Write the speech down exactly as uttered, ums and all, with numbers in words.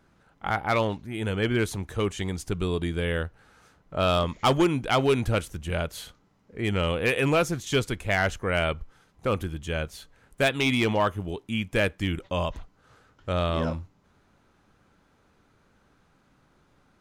I, I don't, you know, maybe there's some coaching instability there. Um, I wouldn't, I wouldn't touch the Jets, you know, unless it's just a cash grab. Don't do the Jets. That media market will eat that dude up. Um, yeah.